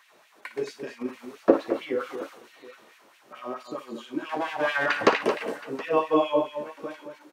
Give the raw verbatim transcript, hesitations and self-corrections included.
this thing to here. Uh, so there's an elbow there, and the elbow, click, click,